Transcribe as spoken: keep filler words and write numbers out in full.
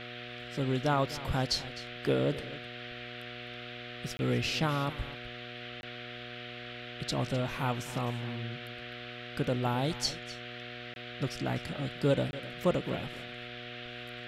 The result's quite good. It's very sharp. It also has some good light. Looks like a good photograph.